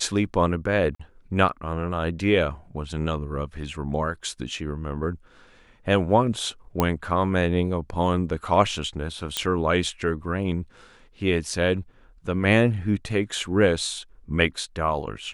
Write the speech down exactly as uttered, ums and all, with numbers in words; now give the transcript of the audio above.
Sleep on a bed, not on an idea, was another of his remarks that she remembered. And once, when commenting upon the cautiousness of Sir Leicester Grane, he had said, "The man who takes risks makes dollars."